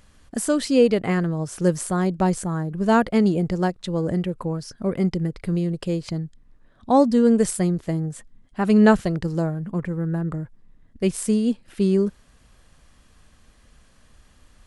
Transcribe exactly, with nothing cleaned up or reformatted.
Associated animals live side by side without any intellectual intercourse or intimate communication, all doing the same things, having nothing to learn or to remember. They see, feel,